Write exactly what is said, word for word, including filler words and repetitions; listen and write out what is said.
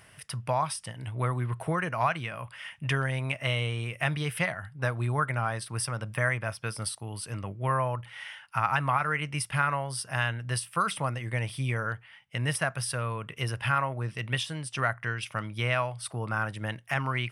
to Boston, where we recorded audio during a M B A fair that we organized with some of the very best business schools in the world. Uh, I moderated these panels, and this first one that you're going to hear in this episode is a panel with admissions directors from Yale School of Management, Emory